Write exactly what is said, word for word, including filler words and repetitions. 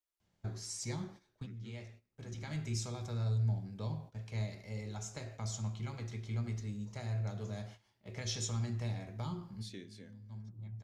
Russia, quindi è praticamente isolata dal mondo, perché eh, la steppa sono chilometri e chilometri di terra dove eh, cresce solamente erba, Sì, sì. mm, non- niente